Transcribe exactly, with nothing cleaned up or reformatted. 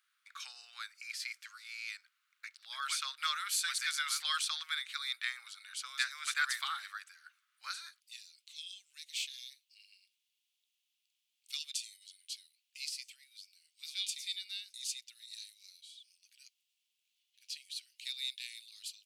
Cole and E C three and like Lars Sullivan. No, there was six because it, it was Lars Sullivan and Killian Dane was in there. So it was, that, it was but that's five right there. Was it? Yeah. Cole, Ricochet, mm-hmm. Velveteen was in it too. E C three was in there. Was Velveteen in that? E C three, yeah, he was. Look it up. Continue, sir. Killian Dane, Lars Sullivan.